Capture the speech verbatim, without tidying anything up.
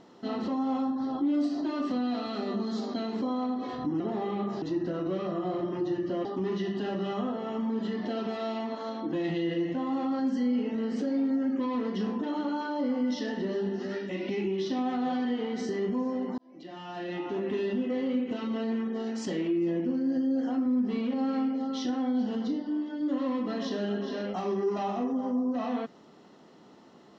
मुस्तफा मुस्तफा मुजतबा मुजतबा मुजतबा मुजतबा बहरे ताज़ीम सर को झुकाए शजर एक इशारे से हो जाए टुकड़े कमर सैयदुल अंबिया शाह जिन्नो बशर अल्लाह अल्लाह